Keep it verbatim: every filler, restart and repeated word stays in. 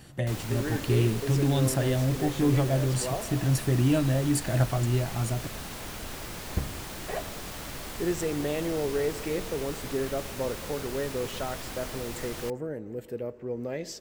pet, né? Porque todo ano saía um, porque os jogadores se, se transferiam, né? E os caras faziam as atas. It is a manual raise gate, but once you get it up about a quarter way, those shocks definitely take over and lift it up real nice.